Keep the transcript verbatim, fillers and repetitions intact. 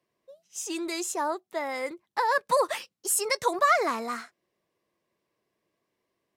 新的小本，呃，不，新的同伴来了。